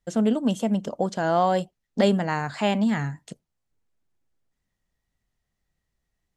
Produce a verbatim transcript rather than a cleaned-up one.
Xong đến lúc mình xem mình kiểu ôi trời ơi, đây mà là khen ấy hả? Kiểu